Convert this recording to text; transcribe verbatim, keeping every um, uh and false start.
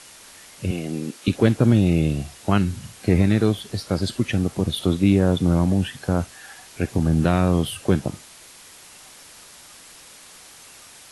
Eh, y cuéntame, Juan, ¿qué géneros estás escuchando por estos días? ¿Nueva música? ¿Recomendados? Cuéntame.